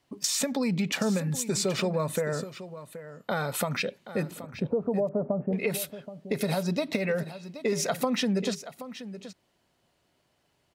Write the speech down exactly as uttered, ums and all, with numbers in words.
simply determines simply the social determines welfare, the social welfare uh, function. Uh, it, function. The social welfare function, if if it has a dictator, has a dictator is a function that just a function that just